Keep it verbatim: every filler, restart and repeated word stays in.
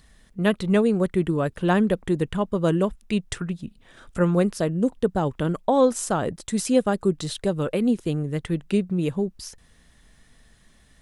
Not knowing what to do, I climbed up to the top of a lofty tree, from whence I looked about on all sides to see if I could discover anything that would give me hopes.